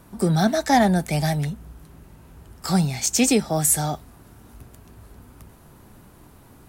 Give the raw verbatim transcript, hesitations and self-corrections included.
僕ママからの手紙、今夜しちじ放送。